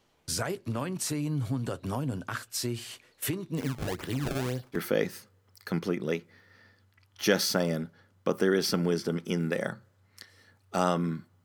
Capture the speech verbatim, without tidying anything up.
Seit neunzehnhundertneunundachtzig finden in Pellegrini your faith completely. Just saying, but there is some wisdom in there. Um,